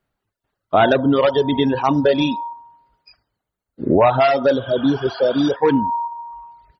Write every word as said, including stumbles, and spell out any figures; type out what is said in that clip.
قال ابن رجب الحنبلي: وهذا الحديث صريح